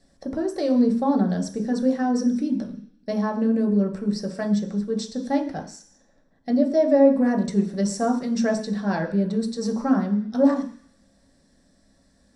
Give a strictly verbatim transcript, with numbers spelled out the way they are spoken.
Suppose they only fawn on us because we house and feed them. They have no nobler proofs of friendship with which to thank us. And if their very gratitude for this self-interested hire be adduced as a crime, alas!